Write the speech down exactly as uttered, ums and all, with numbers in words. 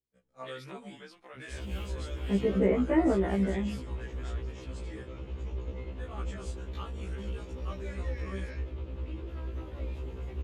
على estavam no الموفي mesmo projeto. هتبدأ انت ولا أبدأ أنا؟